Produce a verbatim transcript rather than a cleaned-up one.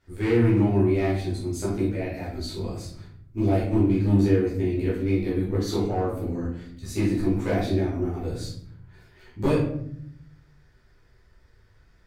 very normal reactions when something bad happens to us. Like when we lose everything, everything that we worked so hard for just seems to come crashing down around us. But